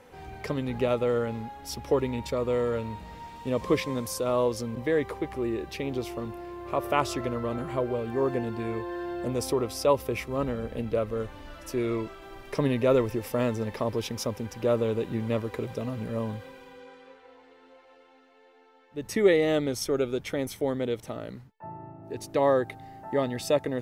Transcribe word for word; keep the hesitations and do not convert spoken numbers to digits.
coming together and supporting each other and, you know, pushing themselves. And very quickly it changes from how fast you're going to run or how well you're going to do, and this sort of selfish runner endeavor, to coming together with your friends and accomplishing something together that you never could have done on your own. The two A M is sort of the transformative time. It's dark, you're on your second or